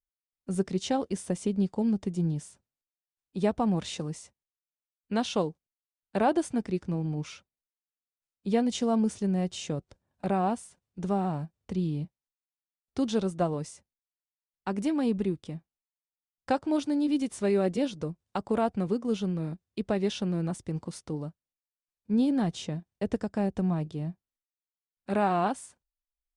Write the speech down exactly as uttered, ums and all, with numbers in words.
Закричал из соседней комнаты Денис. Я поморщилась. Нашел. Радостно крикнул муж. Я начала мысленный отсчет. Раз, два, три. Тут же раздалось. А где мои брюки? Как можно не видеть свою одежду, аккуратно выглаженную и повешенную на спинку стула? Не иначе, это какая-то магия. Раз.